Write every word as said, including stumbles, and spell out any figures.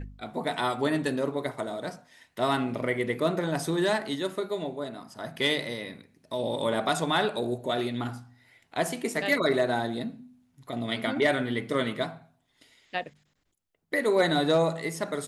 A, poca, a buen entendedor, pocas palabras. Estaban requete contra en la suya y yo fue como, bueno, ¿sabes qué? Eh, o, o la paso mal o busco a alguien más. Así que saqué a Claro. bailar a alguien cuando me Ujú, cambiaron electrónica. claro. Pero bueno, yo, esa persona